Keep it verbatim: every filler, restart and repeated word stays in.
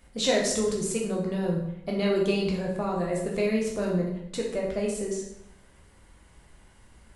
The sheriff's daughter signalled no, and no again to her father as the various bowmen took their places.